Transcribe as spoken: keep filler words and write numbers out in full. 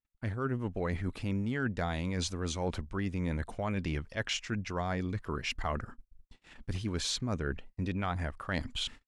I heard of a boy who came near dying as the result of breathing in a quantity of extra dry licorice powder, but he was smothered and did not have cramps.